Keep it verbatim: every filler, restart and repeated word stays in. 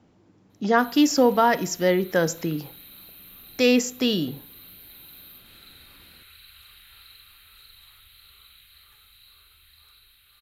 Yaki soba is very thirsty. Tasty.